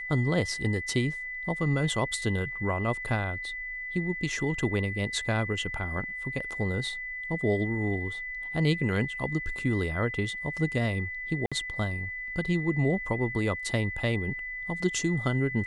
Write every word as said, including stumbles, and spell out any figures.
unless in the teeth of a most obstinate run of cards. He would be sure to win against Scarborough's apparent forgetfulness of all rules, and ignorance of the peculiarities of the game he was playing, but he would more probably obtain payment of the two hundred